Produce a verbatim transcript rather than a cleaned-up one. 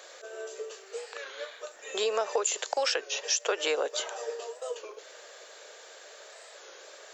Дима хочет кушать, что делать?